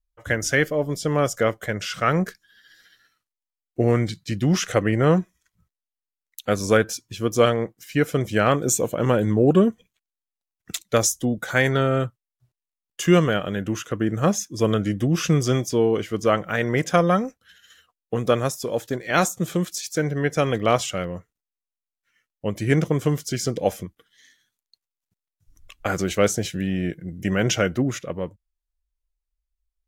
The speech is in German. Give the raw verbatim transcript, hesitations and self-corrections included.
gab kein Safe auf dem Zimmer, es gab keinen Schrank und die Duschkabine, also seit, ich würde sagen, vier, fünf Jahren ist auf einmal in Mode, dass du keine Tür mehr an den Duschkabinen hast, sondern die Duschen sind so, ich würde sagen, ein Meter lang und dann hast du auf den ersten fünfzig Zentimetern eine Glasscheibe und die hinteren fünfzig sind offen. Also ich weiß nicht, wie die Menschheit duscht, aber